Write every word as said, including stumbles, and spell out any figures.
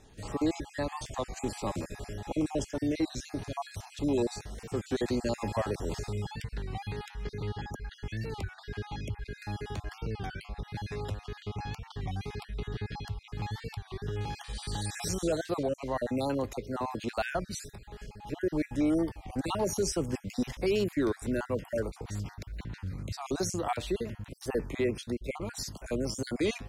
create panels up to summit. One of the most amazing tools for creating nanoparticles. This is another one of our nanotechnology labs, where we do analysis of the behavior of nanoparticles. So this is Ashi, he's a PhD chemist, and this is me,